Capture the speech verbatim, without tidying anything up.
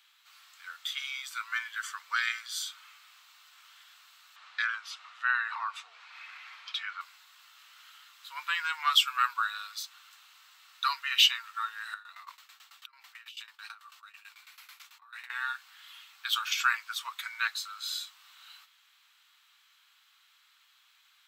They are teased in many different ways, and it's very harmful to them. So one thing they must remember is, don't be ashamed to grow your hair out. Don't be ashamed to have it braided. Our hair is our strength. It's what connects us.